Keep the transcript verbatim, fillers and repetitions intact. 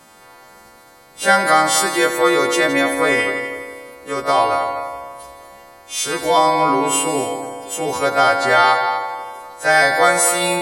香港世界佛友见面会又到了，时光如梭，祝贺大家在观世音